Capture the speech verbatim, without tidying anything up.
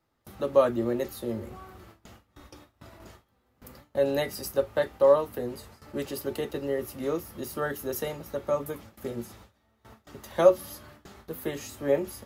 the body when it's swimming. And next is the pectoral fins, which is located near its gills. This works the same as the pelvic fins. It helps the fish swims